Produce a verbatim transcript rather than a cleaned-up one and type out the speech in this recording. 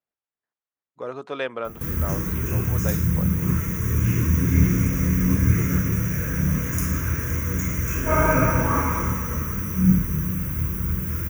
Agora que eu tô lembrando do final aqui, eu não vou dar spoiler.